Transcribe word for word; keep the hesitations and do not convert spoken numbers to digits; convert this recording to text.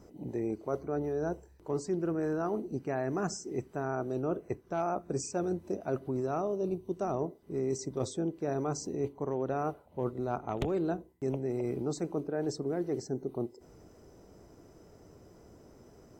de cuatro años de edad con síndrome de Down, y que además esta menor estaba precisamente al cuidado del imputado, eh, situación que además es corroborada por la abuela, quien eh, no se encontraba en ese lugar ya que se encontraba